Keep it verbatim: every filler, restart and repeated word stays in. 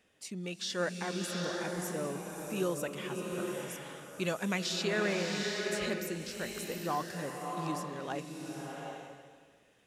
to make sure every single episode feels like it has a purpose? You know, am I sharing tips and tricks that y'all could use in your life?